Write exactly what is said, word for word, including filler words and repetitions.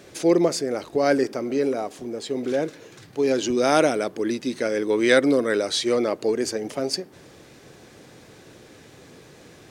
Formas en las cuales también la Fundación Blair puede ayudar a la política del gobierno en relación a pobreza e infancia.